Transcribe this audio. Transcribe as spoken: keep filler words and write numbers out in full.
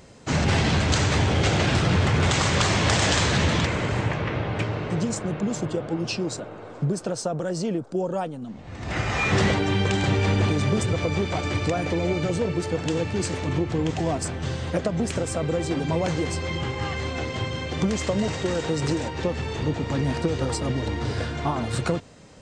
Единственный плюс у тебя получился. Быстро сообразили по раненому. То есть быстро подгруппа, твой тыловой дозор быстро превратился в подгруппу эвакуации. Это быстро сообразили, молодец. Плюс тому, кто это сделал, кто руку поднял, кто это сработал. А,